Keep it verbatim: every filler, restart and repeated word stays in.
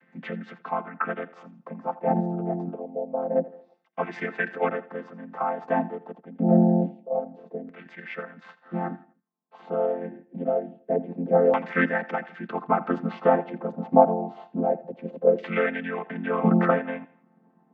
in terms of carbon credits and things like that, so that's a little more minor. Obviously, a fifth audit, there's an entire standard that's been developed on sustainability assurance. Yeah. So, you know, that you can carry on through that. Like if you talk about business strategy, business models, like that you're supposed to learn in your in your training.